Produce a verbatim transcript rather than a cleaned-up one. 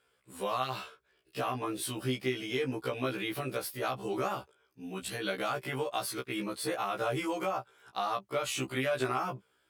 واہ! کیا منسوخی کے لیے مکمل ری فنڈ دستیاب ہوگا؟ مجھے لگا کہ وہ اصل قیمت سے آدھا ہی ہوگا۔ آپ کا شکریہ جناب۔